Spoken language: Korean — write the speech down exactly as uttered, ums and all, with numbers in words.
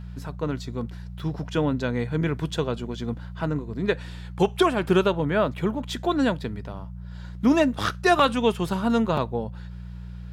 사건을 지금 두 국정원장의 혐의를 붙여가지고 지금 하는 거거든요. 근데 법적으로 잘 들여다보면 결국 직권남용죄입니다. 눈에 확 떼가지고 조사하는 거하고